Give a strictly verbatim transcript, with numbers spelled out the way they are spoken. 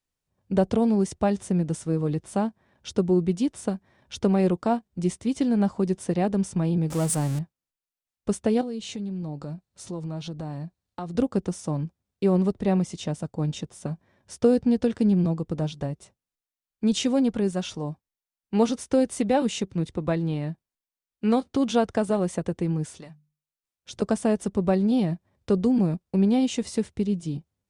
Дотронулась пальцами до своего лица, чтобы убедиться, что моя рука действительно находится рядом с моими глазами. Постояла еще немного, словно ожидая, а вдруг это сон, и он вот прямо сейчас окончится, стоит мне только немного подождать. Ничего не произошло. Может, стоит себя ущипнуть побольнее? Но тут же отказалась от этой мысли. Что касается побольнее, то, думаю, у меня еще все впереди,